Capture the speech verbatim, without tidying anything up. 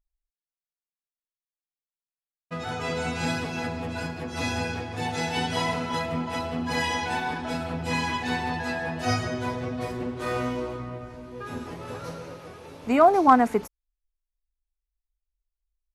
The only one of its